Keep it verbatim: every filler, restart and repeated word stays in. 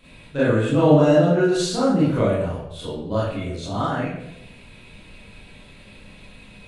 "There is no man under the sun," he cried out, "so lucky as I."